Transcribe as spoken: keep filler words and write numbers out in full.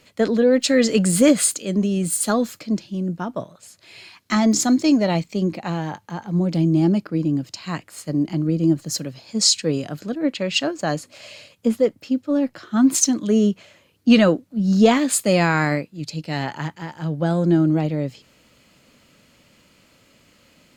that literatures exist in these self-contained bubbles. And something that I think uh, a more dynamic reading of texts and, and reading of the sort of history of literature shows us is that people are constantly, you know, yes, they are, you take a, a, a well-known writer of